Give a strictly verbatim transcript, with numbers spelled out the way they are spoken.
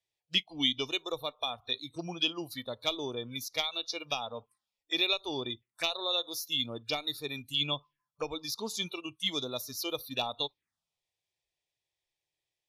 di cui dovrebbero far parte i comuni dell'Ufita, Calore, Miscano e Cervaro. I relatori, Carola D'Agostino e Gianni Ferentino, dopo il discorso introduttivo dell'assessore affidato,